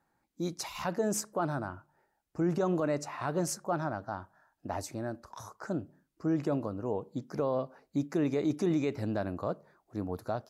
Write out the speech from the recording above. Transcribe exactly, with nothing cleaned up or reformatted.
이 작은 습관 하나, 불경건의 작은 습관 하나가 나중에는 더 큰 불경건으로 이끌어, 이끌게, 이끌리게 된다는 것, 우리 모두가